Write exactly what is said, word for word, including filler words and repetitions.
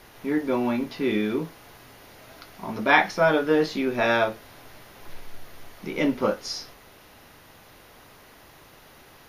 you're going to, on the back side of this, you have the inputs.